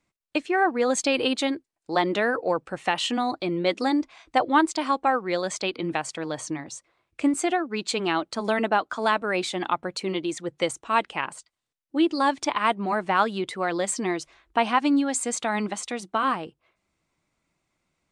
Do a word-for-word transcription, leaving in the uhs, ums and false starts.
If you're a real estate agent, lender, or professional in Midland that wants to help our real estate investor listeners, consider reaching out to learn about collaboration opportunities with this podcast. We'd love to add more value to our listeners by having you assist our investors buy,